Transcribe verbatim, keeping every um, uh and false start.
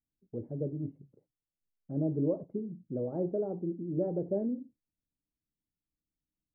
والحاجة دي مشيت. انا دلوقتي لو عايز العب اللعبة تاني